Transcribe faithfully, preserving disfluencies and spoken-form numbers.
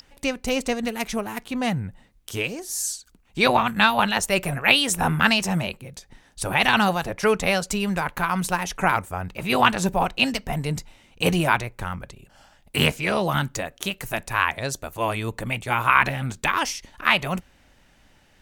taste of intellectual acumen. Guess? You won't know unless they can raise the money to make it. So head on over to truetalesteam.com slash crowdfund if you want to support independent, idiotic comedy. If you want to kick the tires before you commit your hard-earned dosh, I don't